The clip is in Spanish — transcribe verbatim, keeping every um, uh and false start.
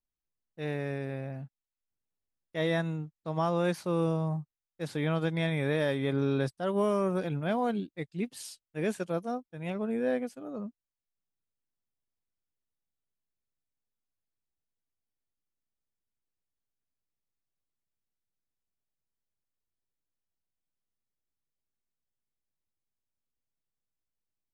eh, que hayan tomado eso, eso yo no tenía ni idea. Y el Star Wars, el nuevo, el Eclipse, ¿de qué se trata? ¿Tenía alguna idea de qué se trata? ¿No?